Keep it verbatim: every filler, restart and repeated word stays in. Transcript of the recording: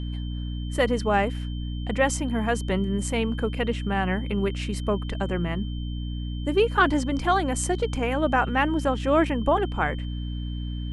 said his wife, addressing her husband in the same coquettish manner in which she spoke to other men. "The Vicomte has been telling us such a tale about Mademoiselle Georges and Bonaparte."